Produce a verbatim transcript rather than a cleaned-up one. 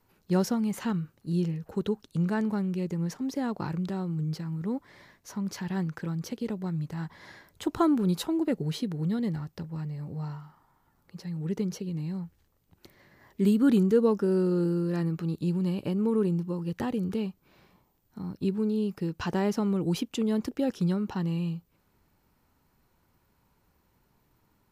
여성의 삶, 일, 고독, 인간관계 등을 섬세하고 아름다운 문장으로 성찰한 그런 책이라고 합니다. 초판본이 천구백오십오 년에 나왔다고 하네요. 와, 굉장히 오래된 책이네요. 리브 린드버그라는 분이 이분의 앤모로 린드버그의 딸인데 어, 이분이 그 바다의 선물 오십 주년 특별 기념판에